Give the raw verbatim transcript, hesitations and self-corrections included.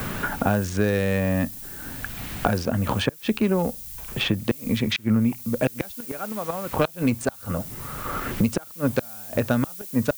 אז, אז אני חושב שכאילו, שדי, שכאילו, הרגשנו, ירדנו מהבמה בתחושה שניצחנו. ניצחנו את, ה, את המוות, ניצחנו